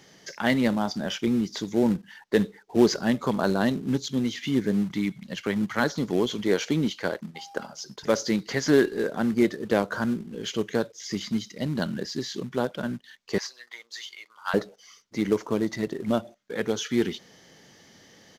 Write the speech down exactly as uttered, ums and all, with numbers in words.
einigermaßen erschwinglich zu wohnen. Denn hohes Einkommen allein nützt mir nicht viel, wenn die entsprechenden Preisniveaus und die Erschwinglichkeiten nicht da sind. Was den Kessel äh, angeht, da kann Stuttgart sich nicht ändern. Es ist und bleibt ein Kessel, in dem sich eben halt die Luftqualität immer etwas schwierig